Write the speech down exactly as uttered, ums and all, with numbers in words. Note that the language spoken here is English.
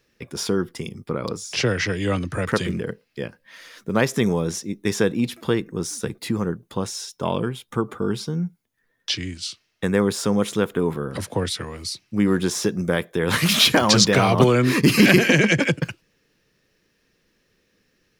like the serve team, but I was sure, sure. You're on the prep team there. Yeah. The nice thing was they said each plate was like two hundred plus dollars per person. Jeez. And there was so much left over. Of course there was. We were just sitting back there like chowing just down. Just gobbling.